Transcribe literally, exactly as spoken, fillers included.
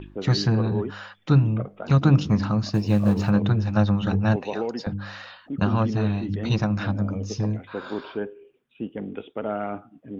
就是炖要炖挺长时间的，才能炖成那种软烂的样子，然后再配上它那个汁。